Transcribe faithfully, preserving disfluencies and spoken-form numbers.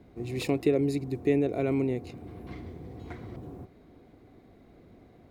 Je vais chanter la musique de P N L à l'ammoniaque.